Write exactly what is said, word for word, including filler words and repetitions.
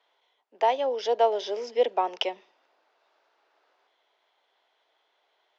Да, я уже доложил в Сбербанке.